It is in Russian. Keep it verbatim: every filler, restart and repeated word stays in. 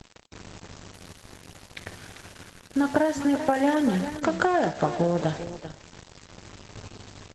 На Красной Поляне какая погода?